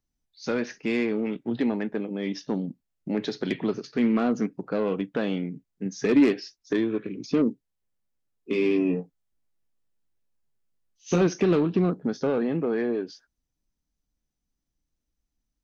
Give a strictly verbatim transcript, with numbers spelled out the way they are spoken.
¿Sabes qué? Un- últimamente no me he visto m- muchas películas, estoy más enfocado ahorita en, en series, series de televisión. Eh, ¿Sabes qué? La última que me estaba viendo es